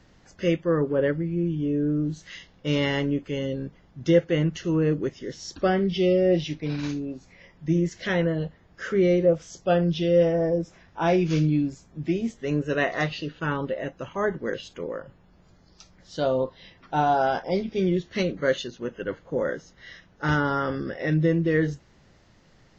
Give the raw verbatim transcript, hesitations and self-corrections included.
paper or whatever you use, and you can dip into it with your sponges. You can use these kind of creative sponges. I even use these things that I actually found at the hardware store. So, uh, and you can use paintbrushes with it, of course. Um, and then there's